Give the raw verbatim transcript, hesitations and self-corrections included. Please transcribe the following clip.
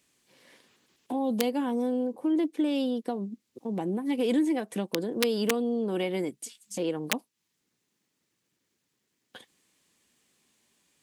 어 '내가 아는 콜드플레이가 어 맞나?' 약간 이런 생각 들었거든. '왜 이런 노래를 냈지?' 진짜 이런 거.